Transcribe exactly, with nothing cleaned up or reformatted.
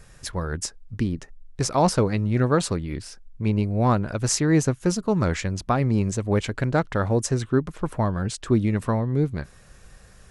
These words, beat, is also in universal use, meaning one of a series of physical motions by means of which a conductor holds his group of performers to a uniform movement.